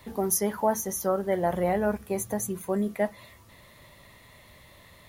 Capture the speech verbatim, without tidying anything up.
Integra el Consejo Asesor de la Real Orquesta Sinfónica.